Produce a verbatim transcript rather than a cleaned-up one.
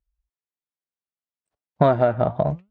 はいはいはいはい。